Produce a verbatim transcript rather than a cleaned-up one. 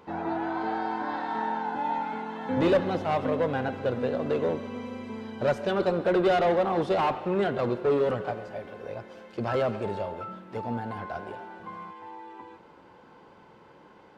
दिल अपना साफ रखो, मेहनत करते जाओ। देखो रास्ते में कंकड़ भी आ रहा होगा ना, उसे आप नहीं हटाओगे, कोई और हटा के साइड रख देगा कि भाई आप गिर जाओगे, देखो मैंने हटा दिया।